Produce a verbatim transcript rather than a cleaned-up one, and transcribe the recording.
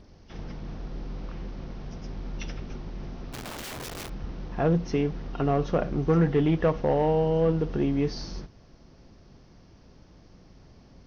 Have it saved, and also I'm going to delete off all the previous